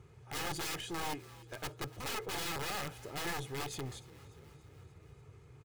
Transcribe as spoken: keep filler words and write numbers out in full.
I was actually, at the point where I left, I was racing